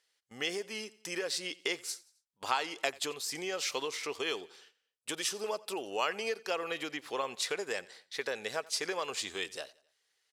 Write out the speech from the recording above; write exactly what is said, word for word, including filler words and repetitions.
মেহেদি তিরাশি এক্স ভাই একজন সিনিয়র সদস্য হয়েও যদি শুধুমাত্র ওয়ার্নিংয়ের কারণে যদি ফোরাম ছেড়ে দেন, সেটা নেহাত ছেলে মানুষই হয়ে যায়।